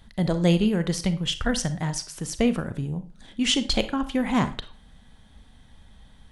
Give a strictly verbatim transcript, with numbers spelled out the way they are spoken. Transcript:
and a lady or distinguished person asks this favor of you, you should take off your hat.